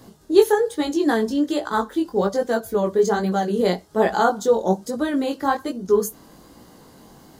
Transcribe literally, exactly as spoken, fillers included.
ये film twenty nineteen के आखिरी क्वार्टर तक फ्लोर पे जाने वाली है, पर अब जो अक्टूबर में कार्तिक दोस्त